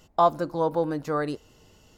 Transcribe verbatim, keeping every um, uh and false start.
of the global majority.